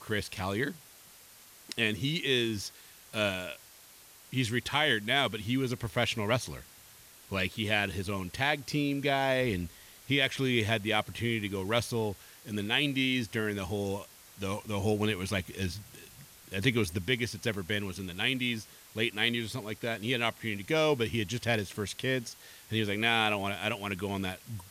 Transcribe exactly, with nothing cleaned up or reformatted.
Chris Collier, and he is uh, he's retired now, but he was a professional wrestler. Like, he had his own tag team guy, and he actually had the opportunity to go wrestle in the nineties during the whole the the whole when it was like as I think it was the biggest it's ever been was in the nineties, late nineties or something like that. And he had an opportunity to go, but he had just had his first kids, and he was like, "Nah, I don't want to. I don't want to go on that